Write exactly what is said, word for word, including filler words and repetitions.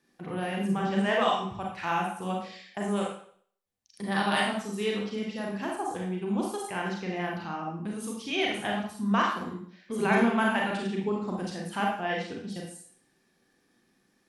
Oder jetzt mache ich ja selber auch 'n Podcast so. Also, ne, aber einfach zu sehen: „Okay, Pia, du kannst das irgendwie, du musst das gar nicht gelernt haben. Es ist okay, das einfach zu machen.“ Mhm. Solange man halt natürlich 'ne Grundkompetenz hat, weil ich würde mich jetzt